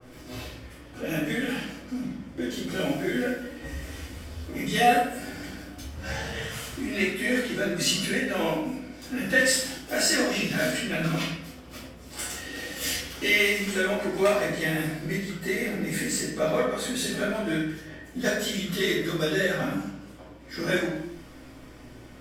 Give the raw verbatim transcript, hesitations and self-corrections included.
Préambule, petit préambule, eh bien, une lecture qui va nous situer dans un texte assez original finalement. Et nous allons pouvoir eh bien, méditer en effet cette parole, parce que c'est vraiment de l'activité hebdomadaire. Hein. Je voudrais vous